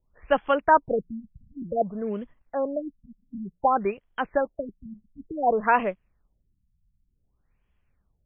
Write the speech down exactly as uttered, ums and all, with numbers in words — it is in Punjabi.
ਸਫ਼ਲਤਾ ਪ੍ਰਤੀ ਸਾਡਾ ਜਨੂੰਨ ਇਹਨਾਂ ਤਕਲੀਫ਼ਾਂ ਦੇ ਅਸਲ ਤੱਤ ਆ ਰਿਹਾ ਹੈ।